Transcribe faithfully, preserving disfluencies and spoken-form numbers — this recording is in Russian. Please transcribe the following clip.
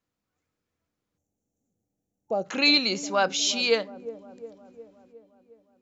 покрылись вообще